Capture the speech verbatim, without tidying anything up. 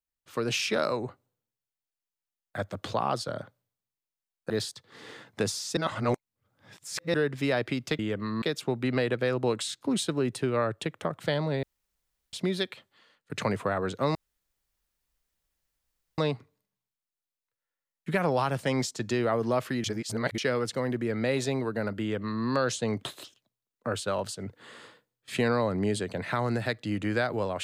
for the show at the Plaza. Just the Sinnoh standard V I P tickets will be made available exclusively to our TikTok family. Music for twenty-four hours only. You've got a lot of things to do. I would love for you to see the show. It's going to be amazing. We're going to be immersing ourselves in funeral and music. And how in the heck do you do that? Well, I'll